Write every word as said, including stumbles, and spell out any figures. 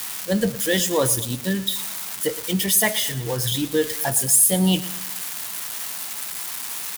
When the bridge was rebuilt, the intersection was rebuilt as a semi